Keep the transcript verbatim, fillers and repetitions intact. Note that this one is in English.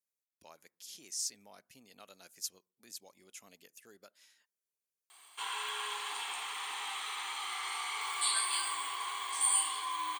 by the kiss, in my opinion. I don't know if this is what you were trying to get through, but